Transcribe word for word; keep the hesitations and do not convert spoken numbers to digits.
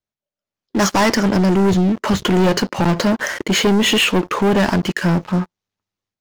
Nach weiteren Analysen postulierte Porter die chemische Struktur der Antikörper.